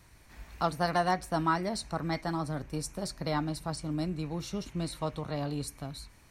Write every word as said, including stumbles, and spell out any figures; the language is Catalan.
Els degradats de malles permeten als artistes crear més fàcilment dibuixos més fotorealistes.